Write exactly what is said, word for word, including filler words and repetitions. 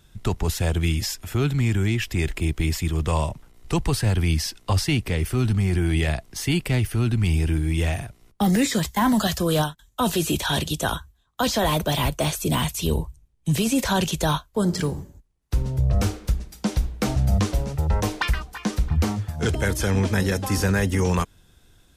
Toposervice, földmérő és térképész iroda. Toposervice, a Székely földmérője, Székely földmérője. A műsor támogatója a Visit Hargita, a családbarát desztináció. visit hargita pont ru. öt perccel múlt negyed tizenegy, jó nap.